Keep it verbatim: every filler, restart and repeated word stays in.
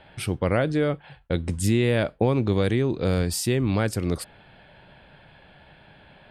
шоу по радио, где он говорил семь матерных